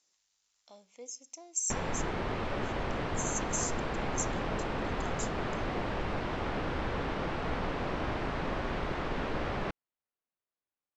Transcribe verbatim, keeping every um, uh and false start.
A visitor says more than six students enter the classroom.